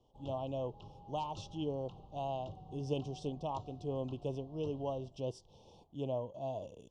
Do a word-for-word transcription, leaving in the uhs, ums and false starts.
You know, I know last year uh, it was interesting talking to him because it really was just, you know, uh,